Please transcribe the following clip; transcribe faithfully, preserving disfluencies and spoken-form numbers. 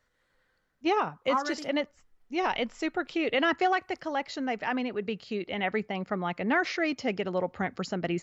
Yeah, it's Already. just, and it's, yeah, it's super cute. And I feel like the collection they've, I mean, it would be cute in everything from like a nursery to get a little print for somebody's